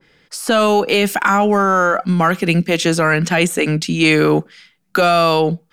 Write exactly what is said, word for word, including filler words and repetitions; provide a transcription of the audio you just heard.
So if our marketing pitches are enticing to you, go,